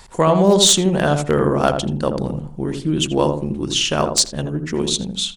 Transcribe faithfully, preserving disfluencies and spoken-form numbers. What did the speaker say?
Cromwell soon after arrived in Dublin, where he was welcomed with shouts and rejoicings.